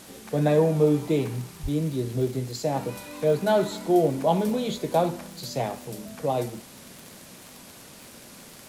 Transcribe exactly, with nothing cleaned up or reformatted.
when they all moved in, the Indians moved into Southall, there was no scorn. I mean, we used to go to Southall and play with